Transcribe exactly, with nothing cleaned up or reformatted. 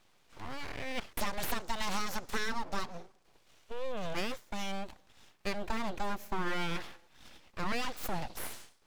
Tell me something that has a power button. Hmm, I think I'm gonna go for uh, Netflix.